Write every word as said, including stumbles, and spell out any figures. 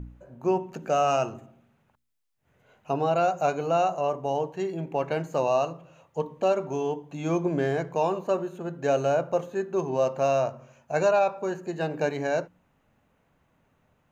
गुप्त काल। हमारा अगला और बहुत ही इम्पोर्टेंट सवाल, उत्तर गुप्त युग में कौन सा विश्वविद्यालय प्रसिद्ध हुआ था? अगर आपको इसकी जानकारी है